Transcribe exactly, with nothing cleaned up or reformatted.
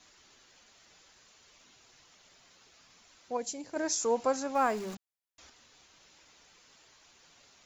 очень хорошо поживаю